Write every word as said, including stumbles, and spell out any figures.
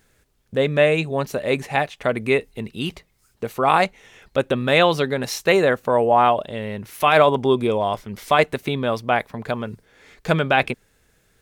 They may, once the eggs hatch, try to get and eat the fry, but the males are going to stay there for a while and fight all the bluegill off and fight the females back from coming coming back in.